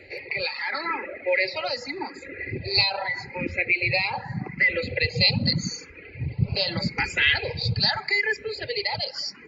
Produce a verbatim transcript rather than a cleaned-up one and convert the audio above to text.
Claro, por eso lo decimos. La responsabilidad de los presentes, de los pasados. Claro que hay responsabilidades.